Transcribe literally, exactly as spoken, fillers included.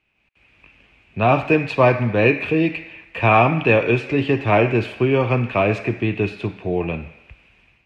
Nach dem Zweiten Weltkrieg kam der östliche Teil des früheren Kreisgebietes zu Polen.